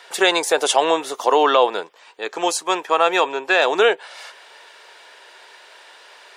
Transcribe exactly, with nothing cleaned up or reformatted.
트레이닝 센터 정문부터 걸어 올라오는 예, 그 모습은 변함이 없는데 오늘